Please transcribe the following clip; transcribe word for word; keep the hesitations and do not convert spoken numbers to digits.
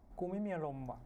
กูไม่มีอารมณ์ว่ะ